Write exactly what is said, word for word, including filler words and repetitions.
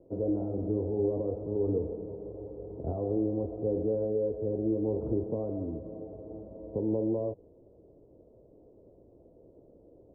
عبده ورسوله عظيم السجايا كريم الخصال صلى الله